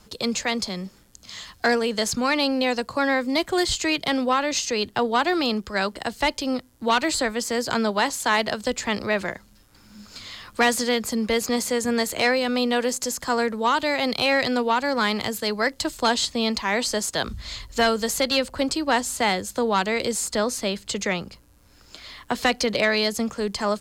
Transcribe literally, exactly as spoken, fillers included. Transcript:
in Trenton. Early this morning, near the corner of Nicholas Street and Water Street, a water main broke, affecting water services on the west side of the Trent River. Residents and businesses in this area may notice discolored water and air in the water line as they work to flush the entire system, though the City of Quinte West says the water is still safe to drink. Affected areas include telephone